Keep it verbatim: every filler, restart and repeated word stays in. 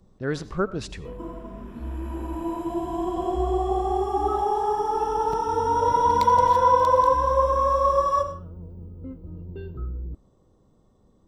There is a purpose to it.